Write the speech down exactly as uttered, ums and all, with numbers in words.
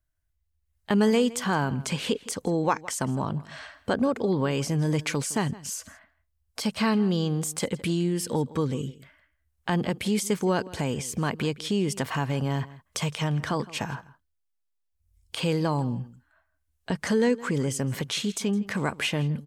A Malay term to hit or whack someone, but not always in the literal sense. Tekan means to abuse or bully. An abusive workplace might be accused of having a tekan culture. Kelong, a colloquialism for cheating, corruption,